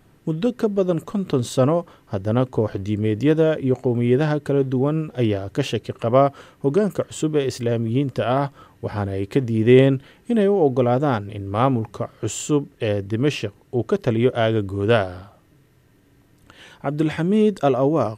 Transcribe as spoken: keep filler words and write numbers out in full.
muddo ka badan konton sano haddana koox diimeedyada iyo qowmiyadaha kala duwan ayaa ka shaki qaba hoggaanka cusub ee islaamiyiinta ah waxaana ay ka diideen inay u oggolaadaan in maamulka cusub ee Dimashq uu ka taliyo aagagooda. cabdulxamiid al awaaq